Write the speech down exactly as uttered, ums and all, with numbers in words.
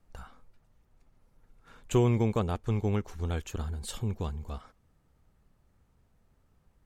좋은 공과 나쁜 공을 구분할 줄 아는 선구안과